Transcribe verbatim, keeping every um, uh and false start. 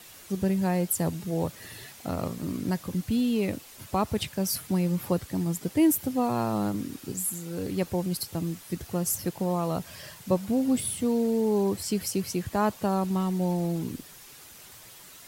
зберігається, або е, на компі папочка з моїми фотками з дитинства. З, я повністю там відкласифікувала бабусю, всіх-всіх-всіх, тата, маму,